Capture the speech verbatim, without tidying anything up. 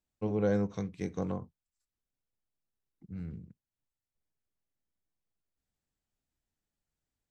そのぐらいの関係かな。うん。